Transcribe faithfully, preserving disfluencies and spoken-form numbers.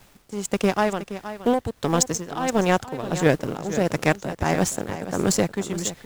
siis tekee aivan, tekee aivan loputtomasti, siis aivan jatkuvalla syötöllä useita kertoja päivässä näitä tämmöisiä kysymys,